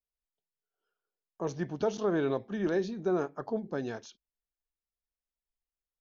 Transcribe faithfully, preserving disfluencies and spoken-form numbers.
Els diputats reberen el privilegi d'anar acompanyats.